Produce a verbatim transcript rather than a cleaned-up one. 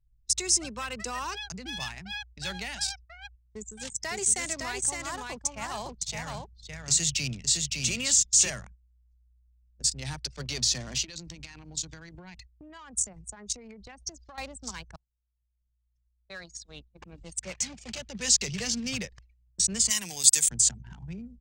And you bought a dog? I didn't buy him. He's our guest. This is the Study Center, Michael, Center, not Michael, a hotel. Sarah, Sarah. This is genius. This is genius. Genius, Sarah. Listen, you have to forgive Sarah. She doesn't think animals are very bright. Nonsense. I'm sure you're just as bright as Michael. Very sweet. Give him a biscuit. Forget the biscuit. He doesn't need it. Listen, this animal is different somehow. He